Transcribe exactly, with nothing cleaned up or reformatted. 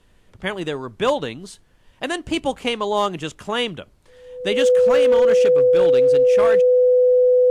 Apparently there were buildings, and then people came along and just claimed them. They just claim ownership of buildings and charge